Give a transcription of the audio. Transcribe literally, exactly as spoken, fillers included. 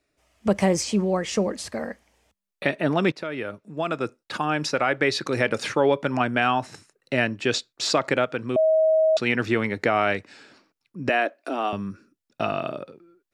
because she wore a short skirt. And, and let me tell you, one of the times that I basically had to throw up in my mouth and just suck it up and move, interviewing a guy that um, uh,